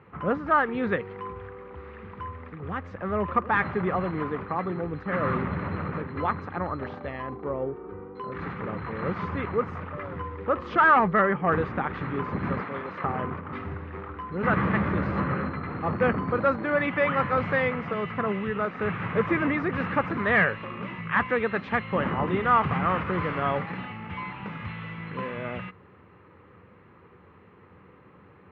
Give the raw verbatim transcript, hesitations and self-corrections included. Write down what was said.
Listen to that music. Like, what? And then it'll cut back to the other music, probably momentarily. It's like, what? I don't understand, bro. Let's just get out there. Let's see. Let's let's try our very hardest to actually do this successfully this time. There's that Texas up there, but it doesn't do anything, like I was saying. So it's kind of weird. That's it. Let's see. The music just cuts in there after I get the checkpoint. Oddly enough, I don't freaking know.